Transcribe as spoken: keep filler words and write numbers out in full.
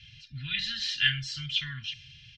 Voices and some sort of